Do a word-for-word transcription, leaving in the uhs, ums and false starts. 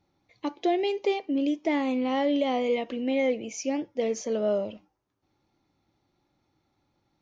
Actualmente milita en la Águila de la Primera División de El Salvador.